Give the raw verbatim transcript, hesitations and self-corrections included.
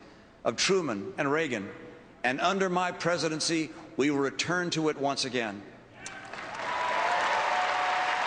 of Truman and Reagan, and under my presidency, we will return to it once again.